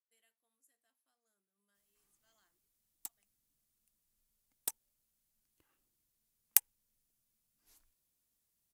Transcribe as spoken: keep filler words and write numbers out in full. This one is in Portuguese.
como você tá falando, mas vai lá.